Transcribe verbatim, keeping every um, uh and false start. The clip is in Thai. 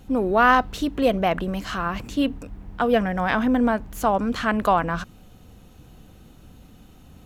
หนูว่าพี่เปลี่ยนแบบดีไหมคะที่เอาอย่างน้อยๆเอาให้มันมาซ้อมทันก่อนนะคะ